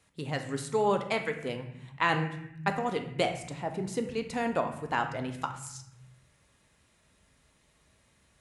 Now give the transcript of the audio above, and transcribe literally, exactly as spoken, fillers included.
He has restored everything, and I thought it best to have him simply turned off without any fuss.